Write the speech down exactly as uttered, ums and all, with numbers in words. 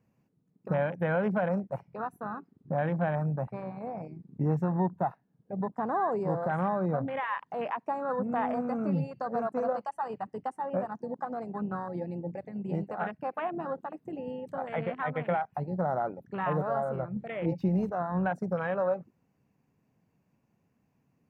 Te, te veo diferente. ¿Qué pasó? Te veo diferente. ¿Qué? ¿Y eso busca? ¿Los busca novios? Busca novios. Pues mira, eh, es que a mí me gusta mm, este estilito, pero, estilo... pero estoy casadita, estoy casadita, eh. no estoy buscando ningún novio, ningún pretendiente, ah. pero es que pues me gusta el estilito. De, hay, que, hay, que, hay que aclararlo. Claro, hay que aclararlo. Siempre. Y chinita, un lacito, nadie lo ve.